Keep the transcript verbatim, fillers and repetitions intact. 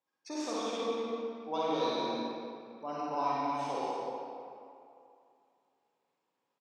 Choose first one value, one point four.